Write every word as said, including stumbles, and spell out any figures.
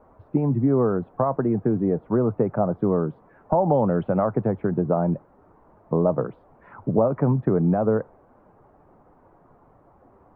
Esteemed viewers, property enthusiasts, real estate connoisseurs, homeowners, and architecture and design lovers, welcome to another